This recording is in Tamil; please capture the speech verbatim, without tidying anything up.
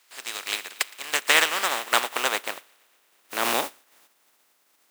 தகுதி ஒரு லீடருக்கு. இந்த தேடலும் நம்ம நமக்குள்ளே வைக்கணும். நம்ம